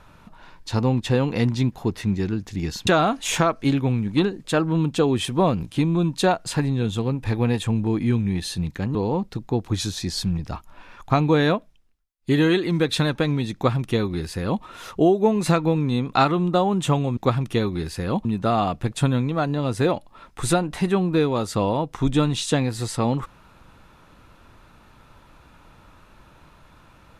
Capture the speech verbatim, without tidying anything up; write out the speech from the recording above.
자동차용 엔진 코팅제를 드리겠습니다. 자, 샵 일공육일, 짧은 문자 오십 원, 긴 문자 사진 전송은 백 원의 정보 이용료 있으니까요. 또 듣고 보실 수 있습니다. 광고예요. 일요일 임백천의 백뮤직과 함께하고 계세요. 오공사공님, 아름다운 정음과 함께하고 계세요. 백천영님 안녕하세요. 부산 태종대에 와서 부전시장에서 사온